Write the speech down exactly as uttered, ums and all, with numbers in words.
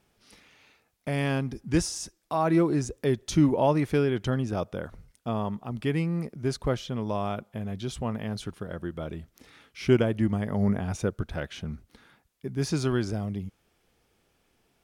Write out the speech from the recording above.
And this audio is a, to all the affiliate attorneys out there. Um, I'm getting this question a lot, and I just want to answer it for everybody. Should I do my own asset protection? This is a resounding